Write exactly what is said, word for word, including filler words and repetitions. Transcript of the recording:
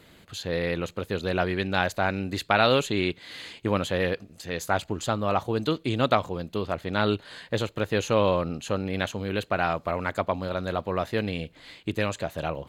pues eh, los precios de la vivienda están disparados y, y bueno, se, se está expulsando a la juventud y no tan juventud. Al final esos precios son, son inasumibles para, para una capa muy grande de la población y, y tenemos que hacer algo.